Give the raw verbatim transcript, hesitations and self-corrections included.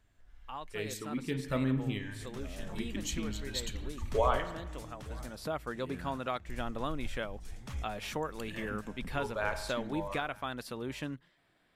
I'll tell okay, you, it's so not we a can come in here. Solution. Uh, we Even can two or three days a week. Why? Your mental health is going to suffer. You'll yeah. be calling the Doctor John Deloney show uh, shortly here because of that. So we've got to find a solution.